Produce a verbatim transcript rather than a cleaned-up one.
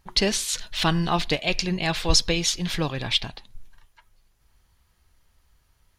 Flugtests fanden auf der Eglin Air Force Base in Florida statt.